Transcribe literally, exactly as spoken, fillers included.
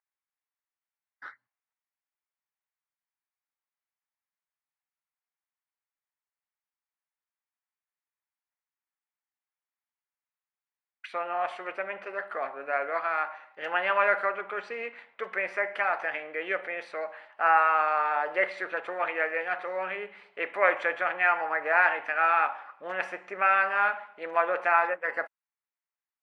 Sono assolutamente d'accordo, dai, allora rimaniamo d'accordo così, tu pensi al catering, io penso agli ex giocatori e allenatori e poi ci aggiorniamo magari tra una settimana in modo tale da capire.